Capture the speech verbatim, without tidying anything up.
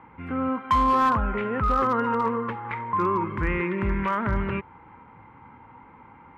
तू कुआड़े गलु तू बेईमानी